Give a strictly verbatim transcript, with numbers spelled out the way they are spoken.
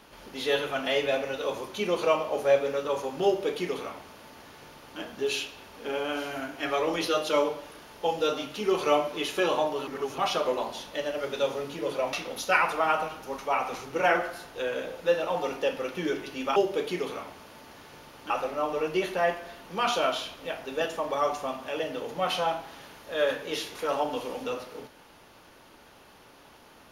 Die zeggen van nee, we hebben het over kilogram of we hebben het over mol per kilogram. Dus, uh, en waarom is dat zo? Omdat die kilogram is veel handiger met de massabalans. En dan heb ik het over een kilogram. Ontstaat water, wordt water verbruikt. Uh, met een andere temperatuur is die mol per kilogram. Water een andere dichtheid. Massa's, ja, de wet van behoud van ellende of massa uh, is veel handiger omdat